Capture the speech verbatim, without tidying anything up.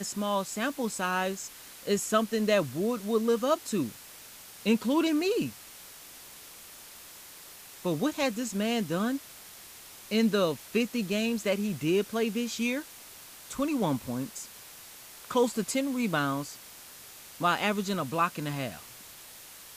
a small sample size is something that Wood would live up to, including me. But what had this man done in the fifty games that he did play this year? twenty-one points, close to ten rebounds, while averaging a block and a half.